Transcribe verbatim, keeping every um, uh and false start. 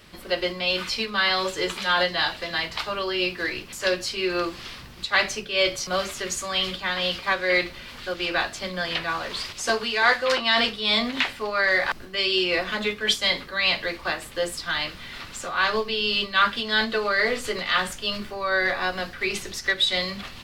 that have been made, two miles is not enough, and I totally agree. So to try to get most of Saline County covered, it'll be about ten million dollars. So we are going out again for the one hundred percent grant request this time. So I will be knocking on doors and asking for um, a pre-subscription